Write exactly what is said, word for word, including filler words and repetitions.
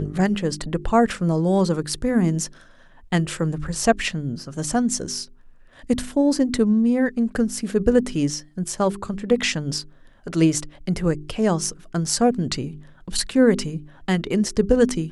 ventures to depart from the laws of experience and from the perceptions of the senses, it falls into mere inconceivabilities and self-contradictions, at least into a chaos of uncertainty, obscurity, and instability.